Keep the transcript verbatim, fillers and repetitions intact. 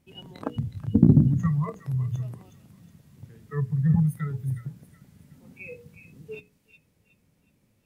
Amor. ¿Mucho amor? ¿O mucho amor? Okay. ¿Pero por qué pones cara triste? Porque